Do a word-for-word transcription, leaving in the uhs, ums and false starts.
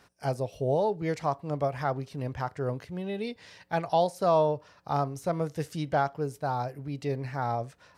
as a whole. We are talking about how we can impact our own community. And also um, some of the feedback was that we didn't have